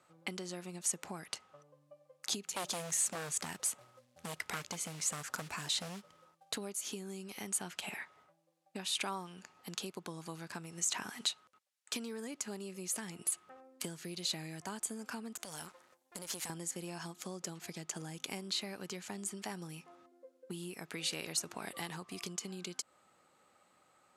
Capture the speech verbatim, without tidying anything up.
and deserving of support. Keep taking small steps, like practicing self-compassion, towards healing and self-care. You're strong and capable of overcoming this challenge. Can you relate to any of these signs? Feel free to share your thoughts in the comments below. And if you found this video helpful, don't forget to like and share it with your friends and family. We appreciate your support and hope you continue to